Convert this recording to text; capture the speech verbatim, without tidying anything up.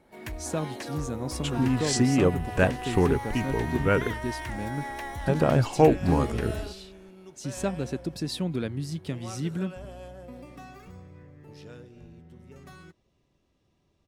To see of that sort of people, the better. And I hope, Mother. Si Sard a cette obsession de la musique invisible,